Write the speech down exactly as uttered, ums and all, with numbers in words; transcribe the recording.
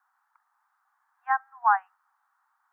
因為